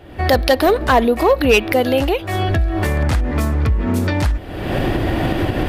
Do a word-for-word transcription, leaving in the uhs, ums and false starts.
तब तक हम आलू को ग्रेट कर लेंगे।